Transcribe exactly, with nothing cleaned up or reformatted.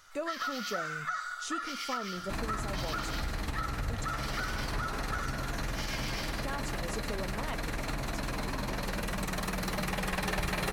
Go and call Jane. She can find me the things I want. And doubting as if they were mad.